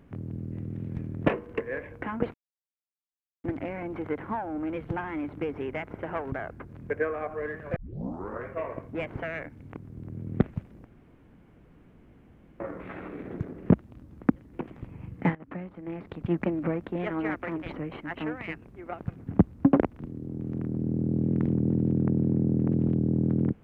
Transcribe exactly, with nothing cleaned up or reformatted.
Yes? Congressman Ahrens is at home and his line is busy. That's the holdup. Could tell the operator. Yes, sir. Uh, the president asked if you can break in yes, on that conversation. I sure am. You're welcome.